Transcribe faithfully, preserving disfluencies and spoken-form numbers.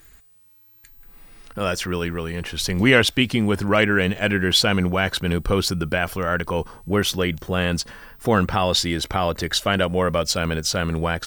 Oh, that's really, really interesting. We are speaking with writer and editor Simon Waxman, who posted the Baffler article, Worst Laid Plans, Foreign Policy is Politics. Find out more about Simon at simon waxman